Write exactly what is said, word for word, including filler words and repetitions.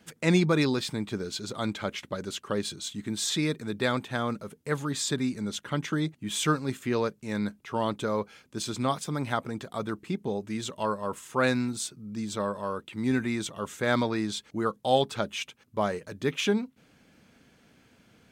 If anybody listening to this is untouched by this crisis, you can see it in the downtown of every city in this country. You certainly feel it in Toronto. This is not something happening to other people. These are our friends. These are our communities, our families. We are all touched by addiction.